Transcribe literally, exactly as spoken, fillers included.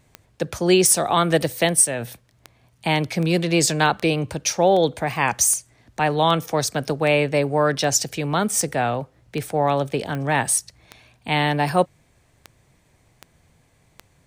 The police are on the defensive, and communities are not being patrolled, perhaps, by law enforcement the way they were just a few months ago before all of the unrest. And I hope